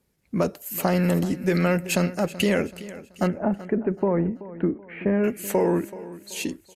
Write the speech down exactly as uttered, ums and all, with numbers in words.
But finally the merchant appeared and asked the boy to share four sheep.